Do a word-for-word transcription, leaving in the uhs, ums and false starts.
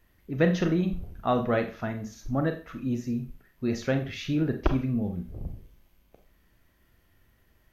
Eventually, Albright finds Monet too easy, who is trying to shield the thieving woman.